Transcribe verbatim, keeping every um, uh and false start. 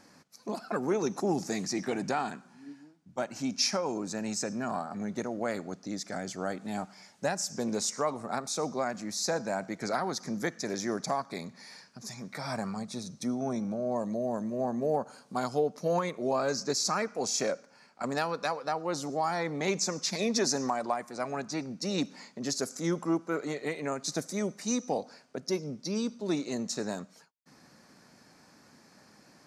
A lot of really cool things he could have done. But he chose, and he said, no, I'm going to get away with these guys right now. That's been the struggle. I'm so glad you said that, because I was convicted as you were talking. I'm thinking, God, am I just doing more, more, more, more? My whole point was discipleship. I mean, that, that, that was why I made some changes in my life, is I want to dig deep in just a few group of, you know, just a few people, but dig deeply into them.